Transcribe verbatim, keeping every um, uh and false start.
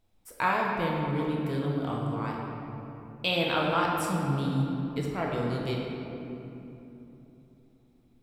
I've been really dealing with a lot, and a lot to me is probably a little bit